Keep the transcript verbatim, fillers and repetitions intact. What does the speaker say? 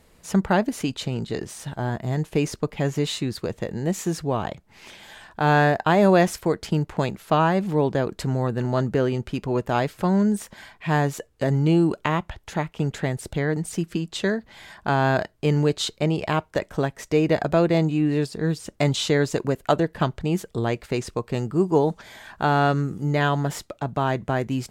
some privacy changes, uh, and Facebook has issues with it, and this is why. Uh, iOS fourteen point five, rolled out to more than one billion people with iPhones, has a new app tracking transparency feature uh, in which any app that collects data about end users and shares it with other companies like Facebook and Google um, now must abide by these